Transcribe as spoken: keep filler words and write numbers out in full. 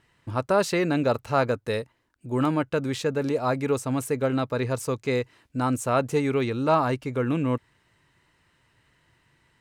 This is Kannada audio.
ಹತಾಶೆ ನಂಗ್ ಅರ್ಥಾಗತ್ತೆ. ಗುಣಮಟ್ಟದ್ ವಿಷ್ಯದಲ್ಲಿ ಆಗಿರೋ ಸಮಸ್ಯೆಗಳ್ನ ಪರಿಹರ್ಸೋಕೆ ನಾನ್ ಸಾಧ್ಯ ಇರೋ ಎಲ್ಲಾ ಆಯ್ಕೆಗಳ್ನೂ ನೋಡ್ತಿದೀನಿ.